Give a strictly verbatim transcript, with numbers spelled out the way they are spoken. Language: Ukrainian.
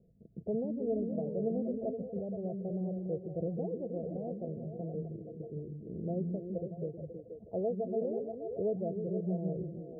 Помноження розбан. Я не можу сказати, що я була фанаткою підрозового, да, там, там, маячок пересвіту. Але загалом одяг, я не знаю,